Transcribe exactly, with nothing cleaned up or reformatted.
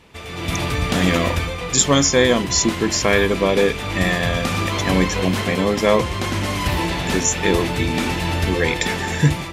And, you know, just want to say I'm super excited about it, and I can't wait till one point oh is out, because it'll be great.